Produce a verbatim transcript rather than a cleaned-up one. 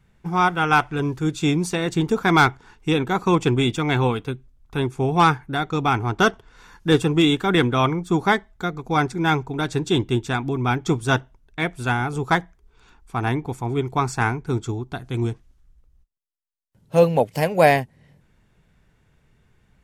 Hoa Đà Lạt lần thứ chín sẽ chính thức khai mạc. Hiện các khâu chuẩn bị cho ngày hội thành phố Hoa đã cơ bản hoàn tất. Để chuẩn bị các điểm đón du khách, các cơ quan chức năng cũng đã chấn chỉnh tình trạng buôn bán chụp giật, ép giá du khách. Phản ánh của phóng viên Quang Sáng thường trú tại Tây Nguyên. Hơn một tháng qua,